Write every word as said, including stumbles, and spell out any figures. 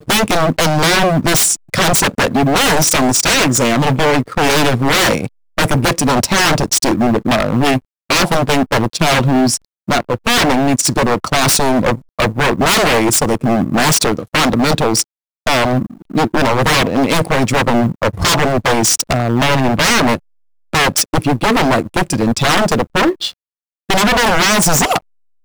think and, and learn this concept that you missed on the state exam in a very creative way, like a gifted and talented student would learn. We often think that a child who's not performing needs to go to a classroom of, of work one way so they can master the fundamentals, um, you, you know, without an inquiry-driven or problem-based uh, learning environment. But if you give them that gifted and talented approach, then everybody rises up.